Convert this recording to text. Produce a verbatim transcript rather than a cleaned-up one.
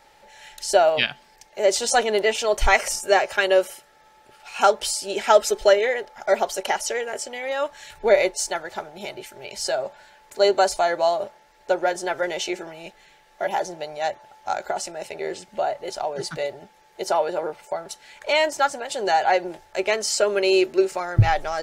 So yeah. it's just like an additional text that kind of helps helps the player or helps the caster in that scenario, where it's never come in handy for me. So Blade Blast Fireball, the red's never an issue for me, or it hasn't been yet. Uh, crossing my fingers, but it's always been it's always overperformed. And not to mention that I'm against so many blue farm ad nauseam